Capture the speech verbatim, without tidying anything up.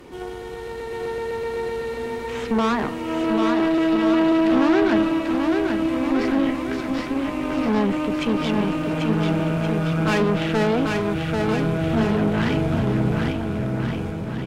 Smile, smile, smile. Come on, come on. Who's next? Who's next? The future, the future, the future. Are you afraid? Are you afraid? Are you right? Are you right?